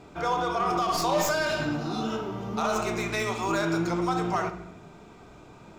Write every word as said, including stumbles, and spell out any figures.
प्यो दे मरण दा अफसोस है। अर्ज की नहीं हुजूर है तो कलमा जो पढ़